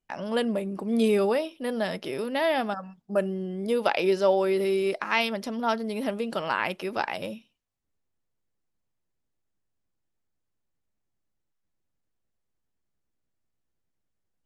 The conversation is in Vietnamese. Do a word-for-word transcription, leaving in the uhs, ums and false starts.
nặng lên mình cũng nhiều ấy, nên là kiểu nếu như mà mình như vậy rồi thì ai mà chăm lo cho những thành viên còn lại, kiểu vậy.